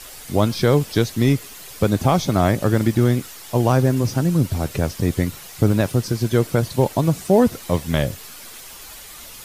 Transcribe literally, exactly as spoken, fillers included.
one show, just me. But Natasha and I are going to be doing a live Endless Honeymoon podcast taping for the Netflix Is a Joke Festival on the fourth of May.